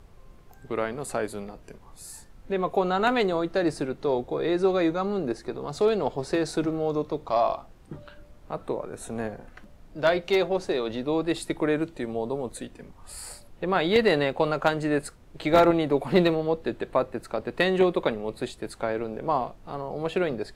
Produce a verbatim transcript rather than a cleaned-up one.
ぐらいのサイズになってます。で、まあ、こう斜めに置いたりすると、こう映像が歪むんですけど、まあ、そういうのを補正するモードとか、あとはですね、台形補正を自動でしてくれるっていうモードもついてます。で、まあ、家でね、こんな感じで気軽にどこにでも持ってってパッて使って、天井とかにも移して使えるんで、まあ、あの、面白いんです